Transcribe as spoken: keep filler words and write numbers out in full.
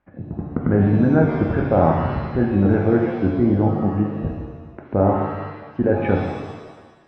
Mais une menace se prépare, celle d'une révolte de paysans conduite par Tsilhatchoff.